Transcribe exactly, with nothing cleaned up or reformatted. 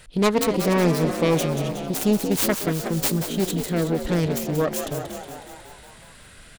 He never took his eyes off Virginie. He seemed to be suffering from some acute and terrible pain as he watched her.